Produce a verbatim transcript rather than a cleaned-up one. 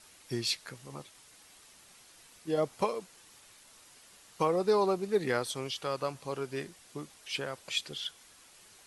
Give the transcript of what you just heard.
Değişik kafalar. Ya pa parodi olabilir ya. Sonuçta adam parodi bu şey yapmıştır.